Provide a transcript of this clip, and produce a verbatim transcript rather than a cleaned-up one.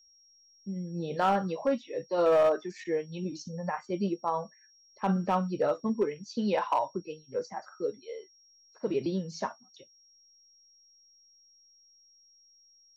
嗯，你呢？你会觉得就是你旅行的哪些地方，他们当地的风土人情也好，会给你留下特别特别的印象吗？这样。